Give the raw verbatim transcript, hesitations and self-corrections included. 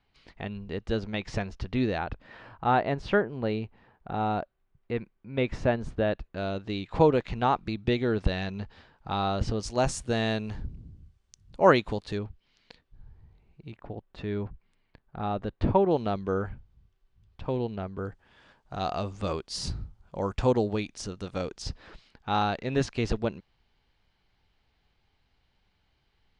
And it does make sense to do that. Uh, and certainly, uh, it makes sense that uh, the quota cannot be bigger than, uh, so it's less than or equal to, equal to uh, the total number, total number uh, of votes, or total weights of the votes. Uh, in this case, it wouldn't